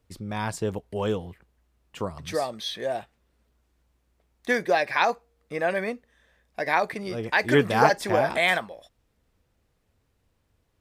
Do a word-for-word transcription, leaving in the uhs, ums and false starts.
these massive oil drums. Drums, yeah. Dude, like how, you know what I mean? Like how can you, like, I couldn't do that to an animal.